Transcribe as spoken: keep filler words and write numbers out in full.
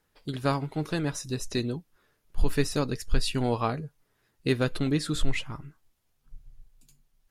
Il va rencontrer Mercedes Teno, professeur d'expression orale, et va tomber sous son charme.